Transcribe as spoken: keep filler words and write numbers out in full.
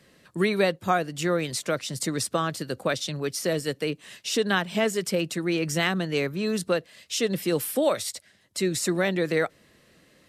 reread part of the jury instructions to respond to the question, which says that they should not hesitate to re-examine their views, but shouldn't feel forced to surrender their